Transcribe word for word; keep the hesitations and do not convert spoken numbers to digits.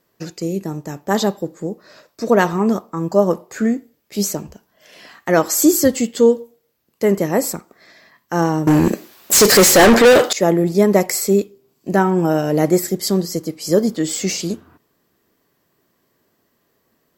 ajouter dans ta page à propos pour la rendre encore plus puissante. Alors, si ce tuto t'intéresse, euh, c'est très simple. Tu as le lien d'accès dans euh, la description de cet épisode. Il te suffit